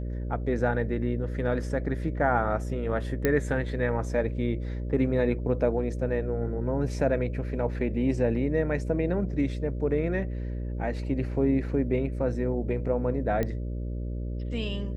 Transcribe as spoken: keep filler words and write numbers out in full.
apesar, né, dele no final ele se sacrificar. Assim, eu acho interessante, né, uma série que termina ali com o protagonista, né, não, não necessariamente um final feliz ali, né, mas também não triste, né, porém, né, acho que ele foi, foi bem fazer o bem para a humanidade. Sim,